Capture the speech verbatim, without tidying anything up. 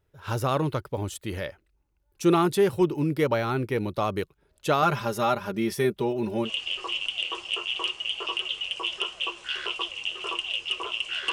ہزاروں تک پہنچتی ہے۔ چنانچہ خود ان کے بیان کے مطابق چار ہزار حدیثیں تو انہوں